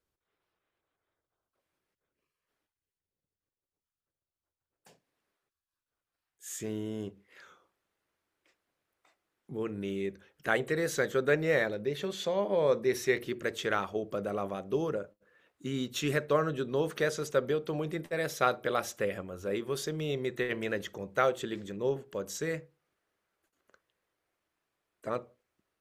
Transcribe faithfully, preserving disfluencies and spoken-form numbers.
Sim, bonito. Tá interessante. Ô, Daniela, deixa eu só descer aqui para tirar a roupa da lavadora e te retorno de novo, que essas também eu tô muito interessado pelas termas. Aí você me, me termina de contar, eu te ligo de novo, pode ser? Tá,